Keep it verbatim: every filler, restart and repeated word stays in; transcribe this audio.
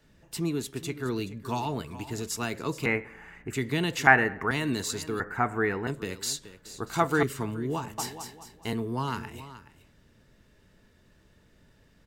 to me was particularly galling, because it's like, okay, if you're going to try to brand this as the Recovery Olympics, recovery from what and why?